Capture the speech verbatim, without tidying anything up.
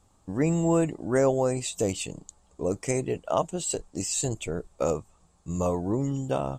Ringwood railway station, located opposite the centre of Maroondah